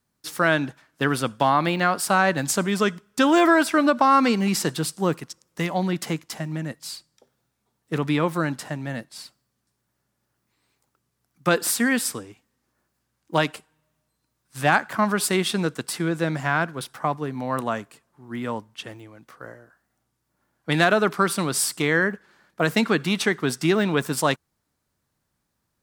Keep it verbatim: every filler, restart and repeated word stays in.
friend, there was a bombing outside, and somebody's like, deliver us from the bombing. And he said, just look, it's, they only take ten minutes. It'll be over in ten minutes. But seriously, like that conversation that the two of them had was probably more like real, genuine prayer. I mean, that other person was scared, but I think what Dietrich was dealing with is like,